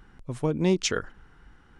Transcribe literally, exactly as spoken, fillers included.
Of what nature?